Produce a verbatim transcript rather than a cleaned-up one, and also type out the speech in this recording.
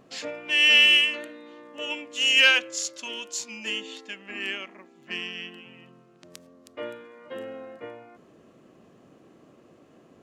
Schnee, und jetzt tut's nicht mehr weh.